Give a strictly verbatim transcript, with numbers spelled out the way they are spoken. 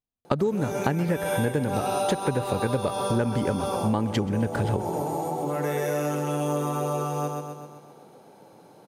ꯑꯗꯣꯝꯅ ꯑꯅꯤꯔꯛ ꯍꯟꯅꯗꯅꯕ ꯆꯠꯄꯗ ꯐꯒꯗꯕ ꯂꯝꯕꯤ ꯑꯃ ꯃꯥꯡꯖꯧꯅꯅ ꯈꯜꯍꯧ꯫